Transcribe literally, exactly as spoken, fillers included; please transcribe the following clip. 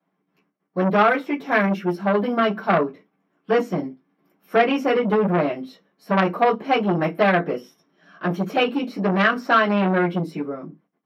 When Doris returned, she was holding my coat. Listen, Freddie's at a dude ranch, so I called Peggy, my therapist. I'm to take you to the Mount Sinai emergency room.